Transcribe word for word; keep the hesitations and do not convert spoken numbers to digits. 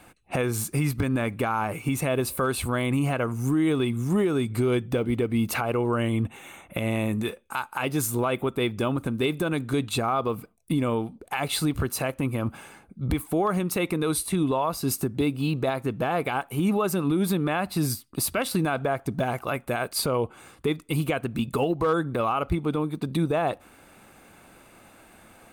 has he's been that guy. He's had his first reign. He had a really, really good W W E title reign. And I, I just like what they've done with him. They've done a good job of, you know, actually protecting him. Before him taking those two losses to Big E back to back, I, he wasn't losing matches, especially not back to back like that. So they he got to beat Goldberg. A lot of people don't get to do that.